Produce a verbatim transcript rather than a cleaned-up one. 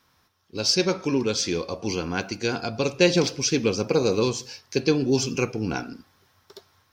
La seva coloració aposemàtica adverteix als possibles depredadors que té un gust repugnant.